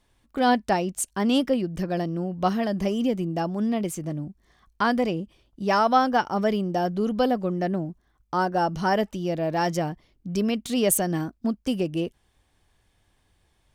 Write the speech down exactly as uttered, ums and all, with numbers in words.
Eucratides ಅನೇಕ ಯುದ್ಧಗಳನ್ನು ಬಹಳ ಧೈರ್ಯದಿಂದ ಮುನ್ನಡೆಸಿದನು, ಆದರೆ ಯಾವಾಗ ಅವರಿಂದ ದುರ್ಬಲಗೊಂಡನೋ ಆಗ ಭಾರತೀಯರ ರಾಜ ಡಿಮೆಟ್ರಿಯಸನ ಮುತ್ತಿಗೆಗೆ